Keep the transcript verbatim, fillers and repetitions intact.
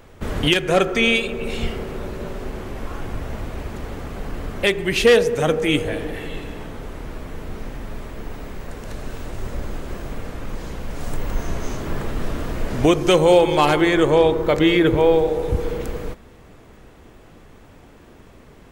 ये धरती एक विशेष धरती है। बुद्ध हो, महावीर हो, कबीर हो,